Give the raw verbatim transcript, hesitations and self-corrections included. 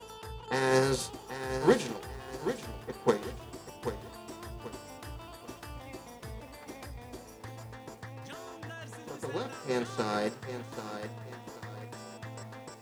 as original, original equation. equation, equation. So the left-hand side, hand side, hand side,